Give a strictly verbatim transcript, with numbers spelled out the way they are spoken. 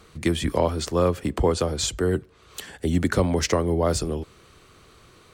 gives you all his love. He pours out his spirit, and you become more strong and wise in the Lord.